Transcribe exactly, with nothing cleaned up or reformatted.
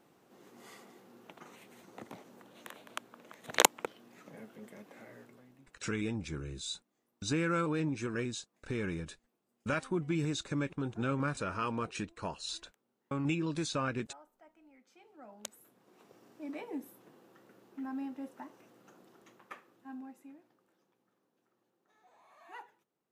Three injuries. Zero injuries, period. That would be his commitment no matter how much it cost. O'Neal decided. All stuck in your chin rolls. It is. Let me have this back. Uh, more syrup.